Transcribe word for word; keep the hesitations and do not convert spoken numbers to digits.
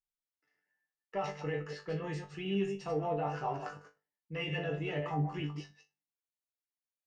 Gall frics gynnwys pridd, tywod a chalch, neu ddefnyddiau concrit.